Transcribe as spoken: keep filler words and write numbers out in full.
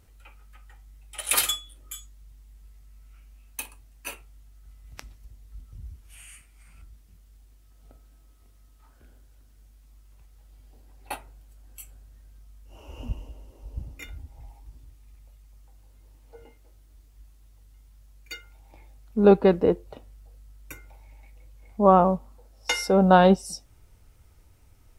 Look at it. Wow, so nice.